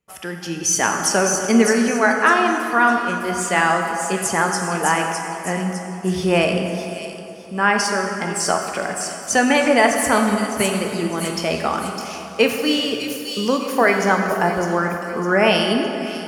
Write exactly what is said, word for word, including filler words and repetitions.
After G sound. So in the region where I am from, in the south, it sounds more like an yay, nicer and softer. So maybe that's something that you want to take on. If we look, for example, at the word rain,